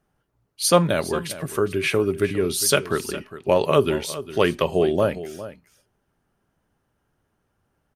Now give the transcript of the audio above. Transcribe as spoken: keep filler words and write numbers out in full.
Some networks preferred to show the videos separately, while others played the whole length.